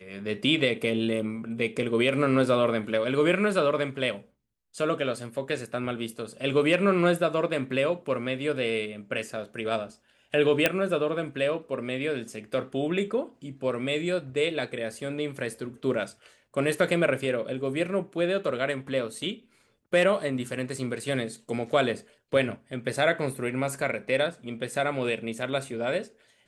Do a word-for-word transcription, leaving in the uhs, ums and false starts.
de ti, de que, el, de que el gobierno no es dador de empleo. El gobierno es dador de empleo, solo que los enfoques están mal vistos. El gobierno no es dador de empleo por medio de empresas privadas. El gobierno es dador de empleo por medio del sector público y por medio de la creación de infraestructuras. ¿Con esto a qué me refiero? El gobierno puede otorgar empleo, sí, pero en diferentes inversiones. ¿Como cuáles? Bueno, empezar a construir más carreteras y empezar a modernizar las ciudades.